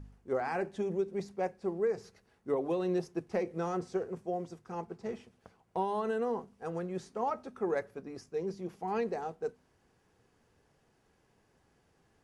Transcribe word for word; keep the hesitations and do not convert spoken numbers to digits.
your attitude with respect to risk, your willingness to take non-certain forms of competition, on and on. And when you start to correct for these things, you find out that